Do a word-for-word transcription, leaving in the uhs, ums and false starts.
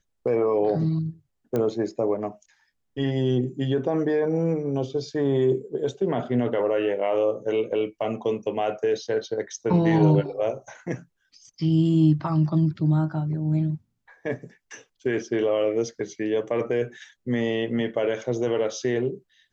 pero, Mm. pero sí está bueno. Y, y yo también, no sé si, esto imagino que habrá llegado, el, el pan con tomate se, se ha extendido, Oh, ¿verdad? sí, pan con tumaca, qué bueno. Sí, sí, la verdad es que sí. Y aparte, mi, mi pareja es de Brasil